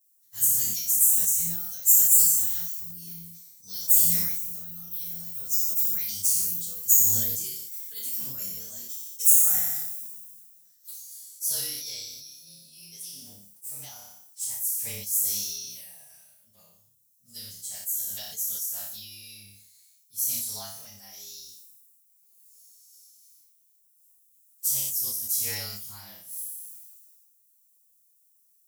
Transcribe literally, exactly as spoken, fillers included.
I also played the game since it first came out though, so it feels like I have like a weird loyalty memory thing going on here. Like I was, I was ready to enjoy this more than I did, but I did come away a bit like, it's alright. So yeah, you, you, I think from our chats previously, uh, well, limited chats about this sort of stuff, you you seem to like it when they take the source material and kind of